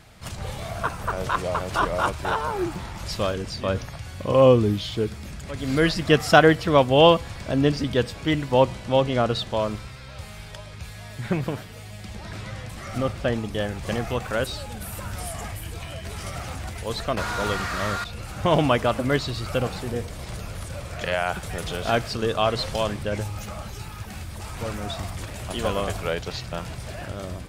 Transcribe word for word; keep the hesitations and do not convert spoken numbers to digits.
It's fine, it's fine. Holy shit. Fucking Mercy gets centered through a wall, and then she gets pinned walk walking out of spawn. Not playing the game. Can you block Res? Was kind of following, nice. Oh my god, the Mercy is instead of C D. Yeah, legit. Actually, out of spawn, dead. Poor Mercy. I'm even the greatest then. Uh.